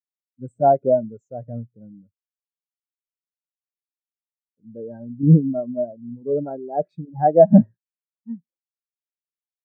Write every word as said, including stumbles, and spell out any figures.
ده الساعة كام ده الساعة كام الكلام ده ده يعني دي ما ما الموضوع ده ما قالكش من حاجة